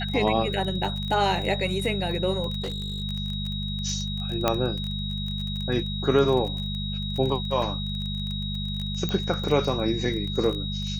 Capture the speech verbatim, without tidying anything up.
되는 아, 게 나는 낫다. 약간 이 생각에 너는 어때? 아니 나는 아니 그래도 뭔가 스펙타클하잖아 인생이 그러면.